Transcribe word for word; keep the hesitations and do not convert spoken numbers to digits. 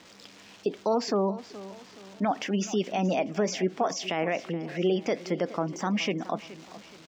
It also not receive any adverse reports directly related to the consumption of